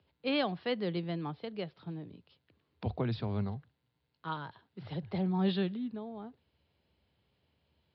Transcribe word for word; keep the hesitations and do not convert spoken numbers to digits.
et on fait de l'événementiel gastronomique. Pourquoi les survenants? Ah, c'est tellement joli, non? Hein?